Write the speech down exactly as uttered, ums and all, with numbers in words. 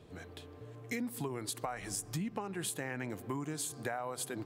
Influenced by his deep understanding of Buddhist, Taoist, and